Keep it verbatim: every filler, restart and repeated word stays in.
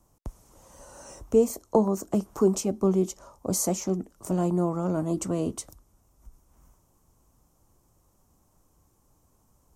Beth oedd eu pwyntiau bwled o'r sesiwn flaenorol yn ei dweud?